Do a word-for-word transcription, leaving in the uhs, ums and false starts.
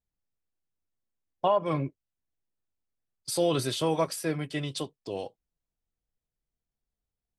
多分、そうですね、小学生向けにちょっと